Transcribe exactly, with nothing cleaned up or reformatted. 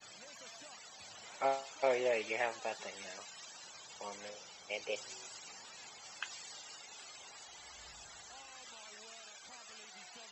Oh, oh yeah, you have that thing now. One minute.